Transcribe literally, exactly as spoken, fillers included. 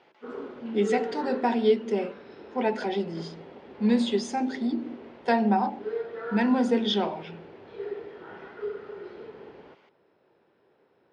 Les acteurs de Paris étaient, pour la tragédie, Monsieur Saint-Prix, Talma, Mademoiselle Georges.